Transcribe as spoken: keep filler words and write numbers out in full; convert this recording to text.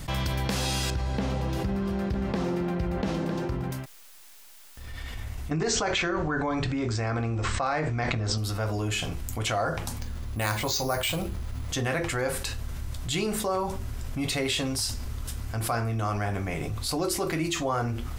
In this lecture, we're going to be examining the five mechanisms of evolution, which are natural selection, genetic drift, gene flow, mutations, and finally non-random mating. So let's look at each one